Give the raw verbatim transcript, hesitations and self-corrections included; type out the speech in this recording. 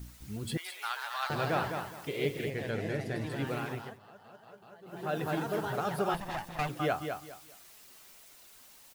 مجھے یہ لگا کہ ایک کرکٹر نے سینچری بنانے کے بعد مخالفین پر خراب زبان کیا